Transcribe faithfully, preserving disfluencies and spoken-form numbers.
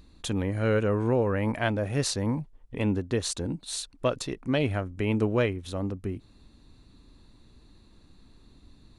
Certainly heard a roaring and a hissing in the distance, but it may have been the waves on the beach.